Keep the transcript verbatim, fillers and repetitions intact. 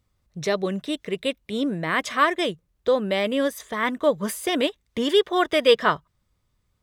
जब उनकी cricket team match हार गई तो मैंने उस फैन को गुस्से में टीवी फोड़ते देखा।